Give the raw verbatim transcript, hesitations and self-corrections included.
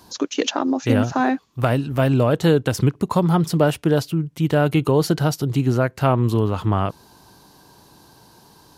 diskutiert haben, auf jeden ja, Fall. Weil, weil Leute das mitbekommen haben, zum Beispiel, dass du die da geghostet hast und die gesagt haben, so sag mal,